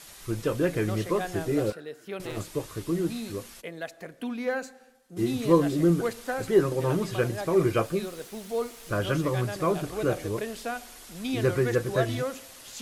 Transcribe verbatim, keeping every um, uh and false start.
faut te dire bien qu'à une époque, c'était euh, un sport très connu aussi, tu vois. Et tu vois, même, après, il y a des endroits dans le monde, c'est jamais disparu. Le Japon, ça n'a jamais vraiment disparu, ce truc-là, tu vois. Ils appellent, ils appellent ça